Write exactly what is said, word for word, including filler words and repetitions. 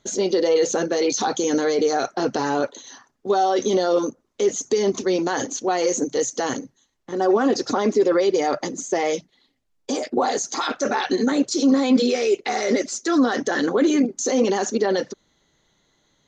listening today to somebody talking on the radio about, well, you know, it's been three months. Why isn't this done? And I wanted to climb through the radio and say, it was talked about in nineteen ninety-eight and it's still not done. What are you saying? It has to be done at